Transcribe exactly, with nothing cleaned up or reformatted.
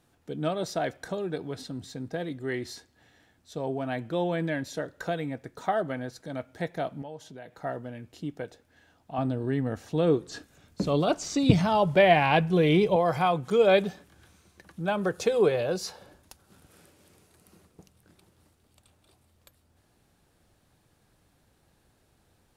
But notice I've coated it with some synthetic grease, so when I go in there and start cutting at the carbon, it's going to pick up most of that carbon and keep it on the reamer flutes. So let's see how badly or how good number two is.